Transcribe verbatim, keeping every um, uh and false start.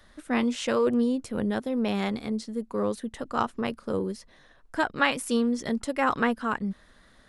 A friend showed me to another man and to the girls who took off my clothes, cut my seams, and took out my cotton.